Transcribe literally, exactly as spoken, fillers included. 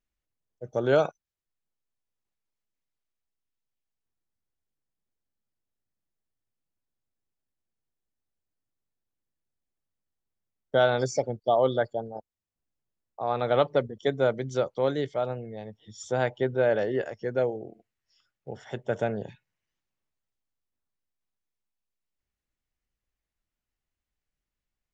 ايطاليا. فعلا لسه كنت اقول لك انا. اه انا جربت قبل كده بيتزا ايطالي، فعلا يعني تحسها كده رقيقه كده و... وفي حته تانية.